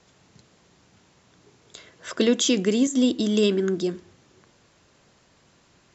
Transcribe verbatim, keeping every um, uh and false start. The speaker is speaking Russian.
включи гризли и лемминги